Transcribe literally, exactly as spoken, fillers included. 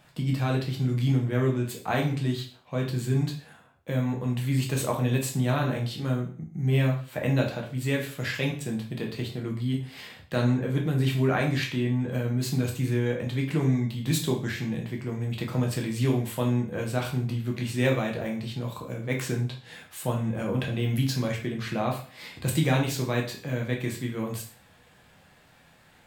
digitale Technologien und Wearables eigentlich heute sind ähm, und wie sich das auch in den letzten Jahren eigentlich immer mehr verändert hat, wie sehr wir verschränkt sind mit der Technologie, dann wird man sich wohl eingestehen äh, müssen, dass diese Entwicklungen, die dystopischen Entwicklungen, nämlich der Kommerzialisierung von äh, Sachen, die wirklich sehr weit eigentlich noch äh, weg sind von äh, Unternehmen, wie zum Beispiel dem Schlaf, dass die gar nicht so weit äh, weg ist, wie wir uns